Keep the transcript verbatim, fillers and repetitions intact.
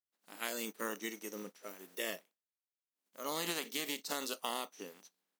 I highly encourage you to give them a try today. Not only do they give you tons of options,